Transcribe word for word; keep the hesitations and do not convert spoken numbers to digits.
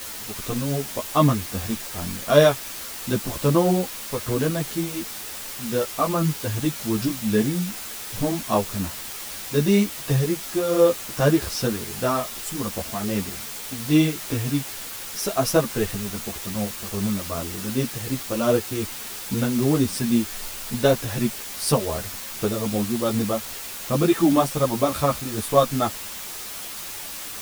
پښتنو په امن تحریک باندې آیا د پښتنو په ټولنه کې د امن تحریک وجود لري هم او کنه د دې تحریک تاریخ څه دی دا څومره پخوانی دی د تحریک څه اثر پرېښی د پښتنو په ټولنه باندې د دې تحریک په لاره کې ننګونې څه دي دا تحریک څه غواړي په دغه موضوع باندې به خبرې کوو ما سره به برخه اخلي د سوات نه